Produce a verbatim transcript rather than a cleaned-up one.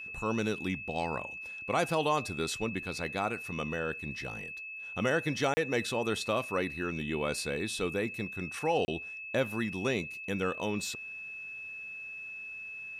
permanently borrow. But I've held on to this one because I got it from American Giant. American Giant makes all their stuff right here in the U S A, so they can control every link in their own.